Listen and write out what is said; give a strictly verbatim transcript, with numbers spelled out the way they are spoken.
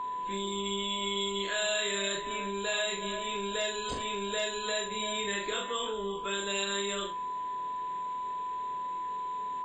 في آيات الله إلا, إلا الذين كفروا فلا يغفرون